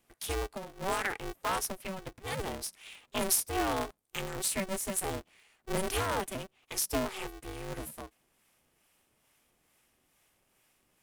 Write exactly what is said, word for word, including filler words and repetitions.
chemical, water, and fossil fuel dependence and still, and I'm sure this is a mentality, and still have beautiful